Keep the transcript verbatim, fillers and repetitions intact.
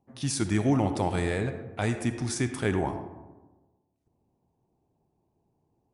qui se déroule en temps réel, a été poussé très loin.